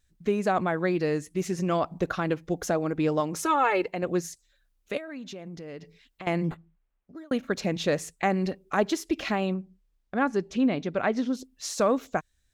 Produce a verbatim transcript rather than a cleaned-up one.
these aren't my readers. This is not the kind of books I want to be alongside. And it was very gendered and really pretentious. And I just became, I mean, I was a teenager, but I just was so fascinated